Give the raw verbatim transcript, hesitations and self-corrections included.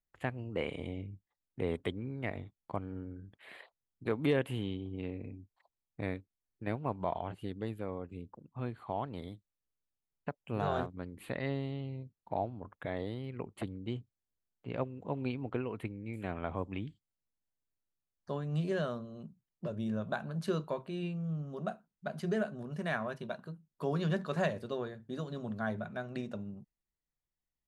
răng để để tính này. Còn rượu bia thì ờ, nếu mà bỏ thì bây giờ thì cũng hơi khó nhỉ. Chắc Đúng rồi. là mình sẽ có một cái lộ trình đi. Thì ông ông nghĩ một cái lộ trình như nào là hợp lý? Tôi nghĩ là bởi vì là bạn vẫn chưa có cái muốn bạn bạn chưa biết bạn muốn thế nào ấy, thì bạn cứ cố nhiều nhất có thể cho tôi. Ví dụ như một ngày bạn đang đi tầm